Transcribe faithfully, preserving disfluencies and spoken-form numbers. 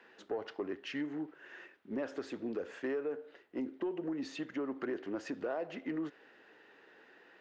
transporte coletivo nesta segunda-feira em todo o município de Ouro Preto, na cidade e nos